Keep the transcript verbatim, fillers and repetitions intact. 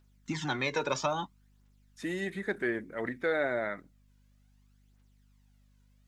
¿Tienes una meta trazada? Sí, fíjate, ahorita